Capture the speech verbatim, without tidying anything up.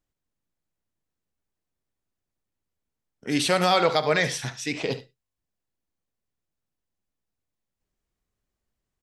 Y yo no hablo japonés, así que...